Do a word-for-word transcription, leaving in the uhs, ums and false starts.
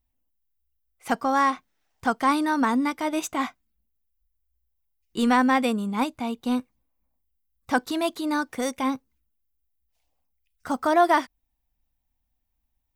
そこは都会の真ん中でした。今までにない体験、ときめきの空間、心が